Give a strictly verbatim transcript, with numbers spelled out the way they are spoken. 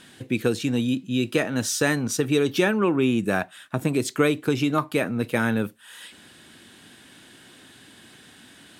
because, you know, you, you're getting a sense. If you're a general reader, I think it's great because you're not getting the kind of